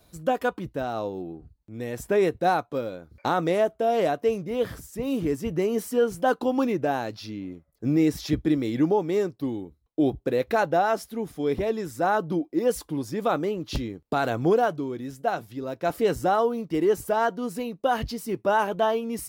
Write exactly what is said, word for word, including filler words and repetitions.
da capital. Nesta etapa, a meta é atender cem residências da comunidade. Neste primeiro momento, o pré-cadastro foi realizado exclusivamente para moradores da Vila Cafezal interessados em participar da iniciativa.